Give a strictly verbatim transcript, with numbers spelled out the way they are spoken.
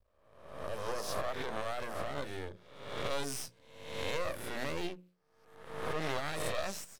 of what's happening right in front of you. Because, yeah, for me, when you eye test,